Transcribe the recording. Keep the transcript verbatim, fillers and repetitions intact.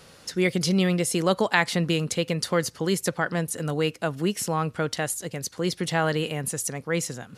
We are continuing to see local action being taken towards police departments in the wake of weeks-long protests against police brutality and systemic racism.